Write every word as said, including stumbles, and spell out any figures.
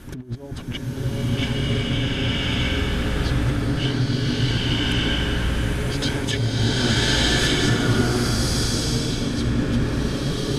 The results which